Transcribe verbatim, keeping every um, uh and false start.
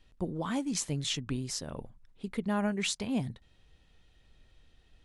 But why these things should be so, he could not understand.